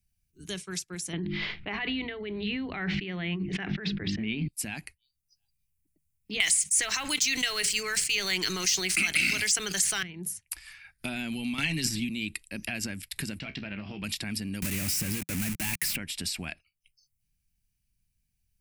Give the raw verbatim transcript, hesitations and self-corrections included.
the first person. But how do you know when you are feeling, is that first person? Me, Zach? Yes. So how would you know if you were feeling emotionally flooded? What are some of the signs? Uh, well, mine is unique as I've, because I've talked about it a whole bunch of times and nobody else says it, but my back starts to sweat.